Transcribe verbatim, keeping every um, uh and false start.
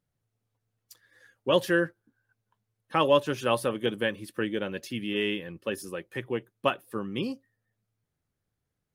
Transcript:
Welcher, Kyle Welcher should also have a good event. He's pretty good on the T V A and places like Pickwick. But for me,